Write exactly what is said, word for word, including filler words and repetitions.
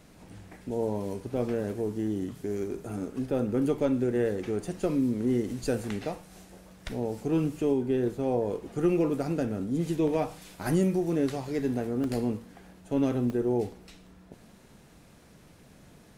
뭐 그다음에 거기 그 일단 면접관들의 그 채점이 있지 않습니까? 뭐 그런 쪽에서 그런 걸로도 한다면 인지도가 아닌 부분에서 하게 된다면은 저는 저 나름대로